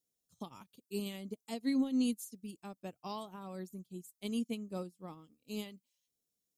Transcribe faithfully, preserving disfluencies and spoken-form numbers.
clock, and everyone needs to be up at all hours in case anything goes wrong. And